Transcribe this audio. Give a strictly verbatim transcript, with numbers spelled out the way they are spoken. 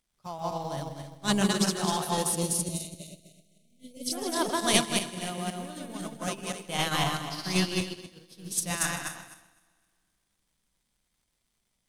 call and my number's in the office. It's really not a plan, you know. I really want to write it down, create your key stack.